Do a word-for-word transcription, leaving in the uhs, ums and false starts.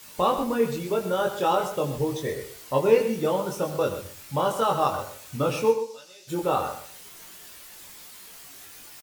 પાપમય જીવનના ચાર સ્તંભો છે અવૈધ યૌન સંબંધ, માંસાહાર, નશો અને જુગાર.